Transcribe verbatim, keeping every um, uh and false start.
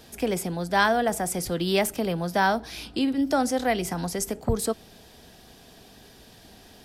que les hemos dado, las asesorías que le hemos dado, y entonces realizamos este curso.